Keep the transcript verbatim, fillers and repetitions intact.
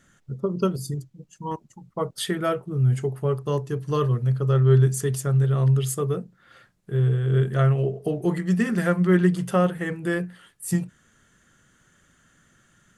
E, tabii tabii synthpop şu an çok farklı şeyler kullanıyor. Çok farklı altyapılar var. Ne kadar böyle seksenleri andırsa da e, yani o, o, o gibi değil de hem böyle gitar hem de synth